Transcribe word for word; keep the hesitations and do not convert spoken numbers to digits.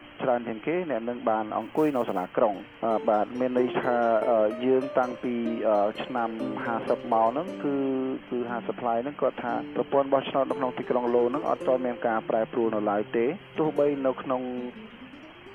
tràn hiện kế nè nâng bàn ông cùi nó sẽ là còng bạn bên đây cha dương tăng pi năm hà sập màu nó cứ cứ hà supply nó có thà tập quân bao nhiêu nó nông thị còng lô nó ở trong miền cà prai pru nó lại tế tu bay nó nông